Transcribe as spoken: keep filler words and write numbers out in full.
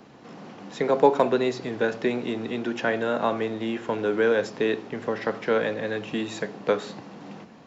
Singapore companies investing in Indochina are mainly from the real estate infrastructure and energy sectors